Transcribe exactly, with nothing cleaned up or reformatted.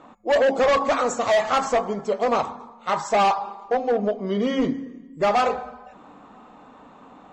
wuxuu kaloo ka ansaxay xafsa binti cumar xafsa ummul mu'miniin gabar